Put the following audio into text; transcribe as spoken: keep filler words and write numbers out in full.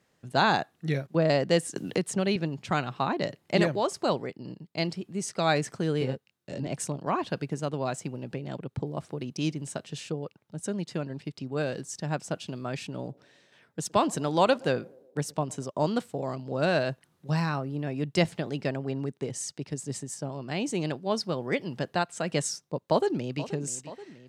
that. Yeah. Where there's, it's not even trying to hide it. And yeah. it was well written. And he, this guy is clearly yeah. a, an excellent writer, because otherwise he wouldn't have been able to pull off what he did in such a short, it's only two hundred fifty words, to have such an emotional response. And a lot of the responses on the forum were, wow, you know, you're definitely going to win with this because this is so amazing. And it was well written. But that's, I guess, what bothered me, because bothered me, bothered me.